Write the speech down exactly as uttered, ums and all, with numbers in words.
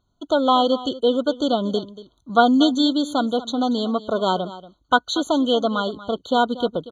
തൊള്ളായിരത്തി എഴുപത്തിരണ്ടിൽ വന്യജീവി സംരക്ഷണ നിയമപ്രകാരം പക്ഷിസങ്കേതമായി പ്രഖ്യാപിക്കപ്പെട്ടു.